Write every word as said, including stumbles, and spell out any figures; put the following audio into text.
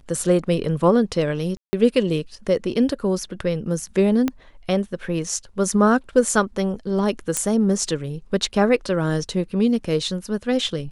This led me involuntarily to recollect that the intercourse between Miss Vernon and the priest was marked with something like the same mystery which characterized her communications with Rashleigh.